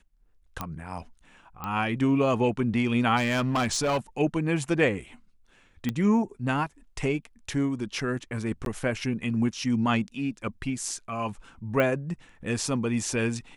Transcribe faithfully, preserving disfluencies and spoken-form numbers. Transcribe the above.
Come now, I do love open dealing. I am myself open as the day. Did you not take to the church as a profession in which you might eat a piece of bread, as somebody says,